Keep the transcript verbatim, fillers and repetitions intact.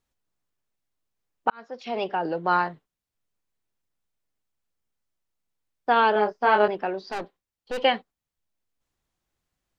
पांच से छह निकाल लो बाहर। सारा सारा निकालो सब। ठीक है।